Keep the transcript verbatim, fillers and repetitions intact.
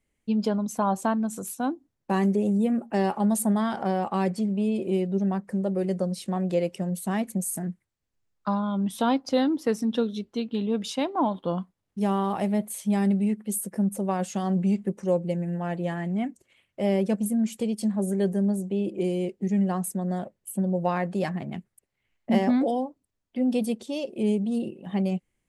İyiyim canım sağ ol. Sen nasılsın? Ben de iyiyim e, ama sana e, acil bir e, durum hakkında böyle danışmam gerekiyor. Müsait misin? Aa, müsaitim. Sesin çok ciddi geliyor. Bir şey mi oldu? Ya evet yani büyük bir sıkıntı var şu an büyük bir problemim var yani. E, ya bizim müşteri için hazırladığımız bir e, ürün lansmanı sunumu vardı ya hani. Hı E, hı. O dün geceki e, bir hani